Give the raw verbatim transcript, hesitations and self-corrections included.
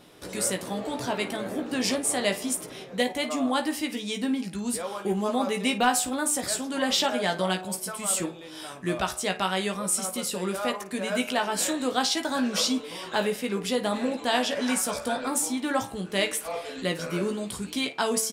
Que cette rencontre avec un groupe de jeunes salafistes datait du mois de février deux mille douze, au moment des débats sur l'insertion de la charia dans la Constitution. Le parti a par ailleurs insisté sur le fait que des déclarations de Rached Ghannouchi avaient fait l'objet d'un montage, les sortant ainsi de leur contexte. La vidéo non truquée a aussi